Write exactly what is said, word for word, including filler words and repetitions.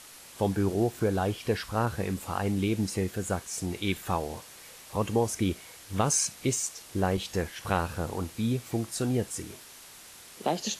Vom Büro für leichte Sprache im Verein Lebenshilfe Sachsen e V Frau Dmowski, was ist leichte Sprache und wie funktioniert sie? Leichte